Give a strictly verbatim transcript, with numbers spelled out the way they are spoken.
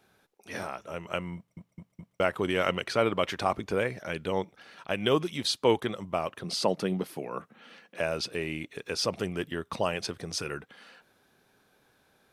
Yeah, I'm I'm back with you. I'm excited about your topic today. I don't I know that you've spoken about consulting before as a as something that your clients have considered.